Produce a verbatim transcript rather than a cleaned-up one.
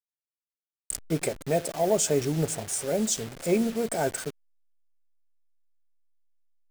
Ik heb net alle seizoenen van Friends in één ruk uitgekeken.